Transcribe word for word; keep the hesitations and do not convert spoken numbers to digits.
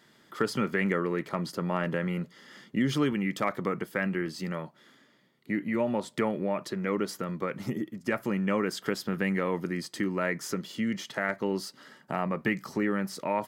Chris Mavinga really comes to mind. I mean, usually when you talk about defenders, you know, you, you almost don't want to notice them, but definitely notice Chris Mavinga over these two legs. Some huge tackles, um, a big clearance off